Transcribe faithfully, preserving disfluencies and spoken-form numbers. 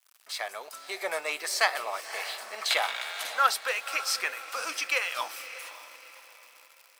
channel, you're going to need a satellite dish, ain't ya? Nice bit of kit, Skinny, but who'd you get it off?